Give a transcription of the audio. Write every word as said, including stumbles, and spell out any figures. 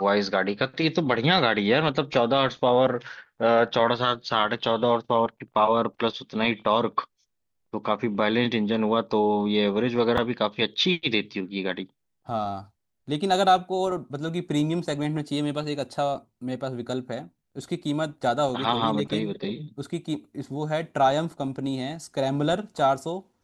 हुआ इस गाड़ी का। तो ये तो बढ़िया गाड़ी है, मतलब चौदह हॉर्स पावर, चौदह सात साढ़े चौदह हॉर्स पावर की पावर प्लस उतना ही टॉर्क। तो काफी बैलेंस्ड इंजन हुआ, तो ये एवरेज वगैरह भी काफी अच्छी ही देती होगी ये गाड़ी। हाँ, लेकिन अगर आपको और मतलब कि प्रीमियम सेगमेंट में चाहिए, मेरे पास एक अच्छा मेरे पास विकल्प है। उसकी कीमत ज़्यादा होगी हाँ थोड़ी, हाँ, बताइए लेकिन बताइए। उसकी की इस वो है, ट्रायम्फ कंपनी है, स्क्रैम्बलर चार सौ